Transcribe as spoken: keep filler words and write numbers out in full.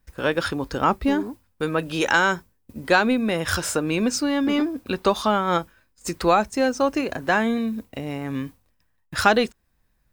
כרגע כימותרפיה, ומגיעה גם עם חסמים מסוימים לתוך הסיטואציה הזאת, עדיין אחד